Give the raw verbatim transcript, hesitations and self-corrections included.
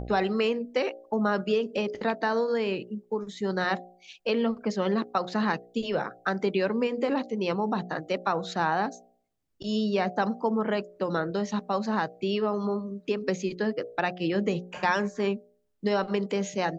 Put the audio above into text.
actualmente, o más bien he tratado de incursionar en lo que son las pausas activas. Anteriormente las teníamos bastante pausadas y ya estamos como retomando esas pausas activas, un, un tiempecito de que- para que ellos descansen, nuevamente se